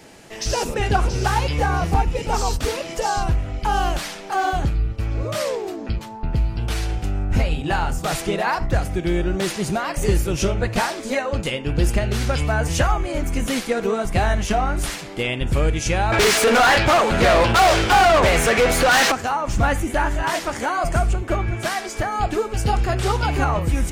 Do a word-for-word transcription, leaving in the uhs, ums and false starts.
Schnapp mir doch ein Like da, folgt mir doch auf Twitter. Uh, uh, uh. Hey Lars, was geht ab? Dass du Dödelmist nicht magst, ist uns schon bekannt, yo. Denn du bist kein lieber Spaß, schau mir ins Gesicht, yo, du hast keine Chance. Denn in Photoshop bist du nur ein Po, yo, oh, oh. Besser gibst du einfach auf, schmeiß die Sache einfach raus. Komm schon, Kumpel, sei nicht taub, du bist doch kein dummer Kauz.